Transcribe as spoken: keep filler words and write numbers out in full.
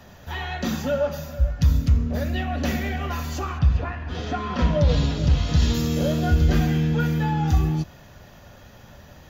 And you'll hear the sunset sound in the big windows.